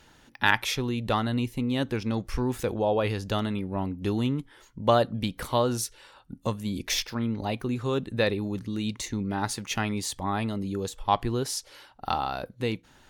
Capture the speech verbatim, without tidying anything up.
actually done anything yet. There's no proof that Huawei has done any wrongdoing, but because of the extreme likelihood that it would lead to massive Chinese spying on the U S populace, uh, they